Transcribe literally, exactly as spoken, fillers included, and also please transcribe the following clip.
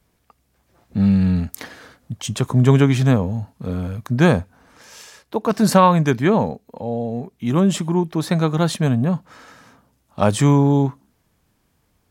음, 진짜 긍정적이시네요. 예, 근데 똑같은 상황인데도요, 어, 이런 식으로 또 생각을 하시면은요, 아주